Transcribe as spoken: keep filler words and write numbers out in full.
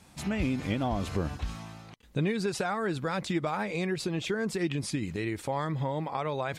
Maine in Osborne. The news this hour is brought to you by Anderson Insurance Agency. They do farm, home, auto, life